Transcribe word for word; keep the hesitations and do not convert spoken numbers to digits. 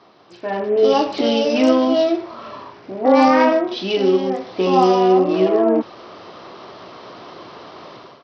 From me to you, won't you say you